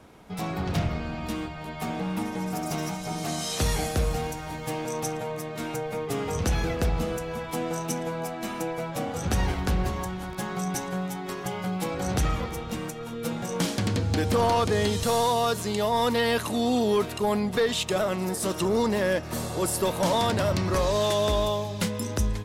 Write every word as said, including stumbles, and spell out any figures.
تا بیتا زیان خورد کن بشکن ستون استخوانم را